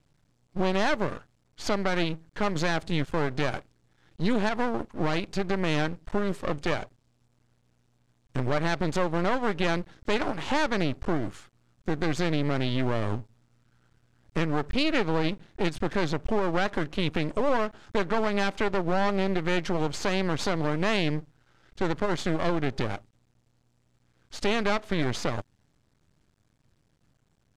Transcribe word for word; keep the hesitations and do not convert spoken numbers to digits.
whenever somebody comes after you for a debt, you have a right to demand proof of debt. And what happens over and over again, they don't have any proof that there's any money you owe. And repeatedly, it's because of poor record keeping, or they're going after the wrong individual of same or similar name to the person who owed a debt. Stand up for yourself.